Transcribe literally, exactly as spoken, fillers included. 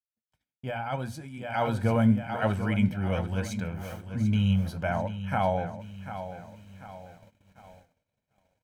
Yeah, I was. Yeah, I was going. I was reading through a list of memes about how how